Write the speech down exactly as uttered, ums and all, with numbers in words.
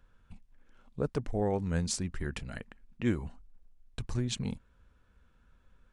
Let the poor old men sleep here tonight. Do, to please me.